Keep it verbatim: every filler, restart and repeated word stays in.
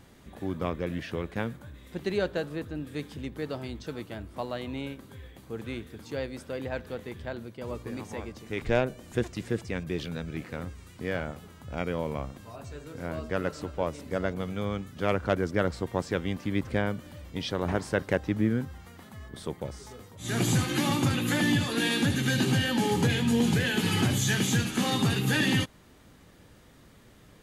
کو داگل ویشول کم فتریا تدویتن و کلیپی دا هین چه بکن فلاینی کردی ترکیه ویستایلی هر کار تکل بکن و کومیکس اگه چی تکل فیفتی فیفتی ان بیجن امریکا یا اره والله قالك سوباس قالك ممنون جارك هذا قالك سوباس يا فين تي في كام ان شاء الله هر سر كاتبي من وسوباس